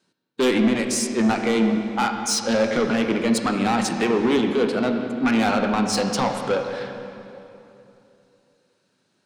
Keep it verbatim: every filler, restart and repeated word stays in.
thirty minutes in that game at uh, Copenhagen against Man United. They were really good. I know Man United had a man sent off, but